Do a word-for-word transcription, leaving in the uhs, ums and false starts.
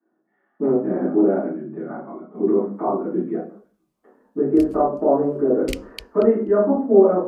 Mm. Eh, och det är den inte i det här fallet. Och då faller bygget. Mycket intressant spaning, Peter. Hörrni, jag får få en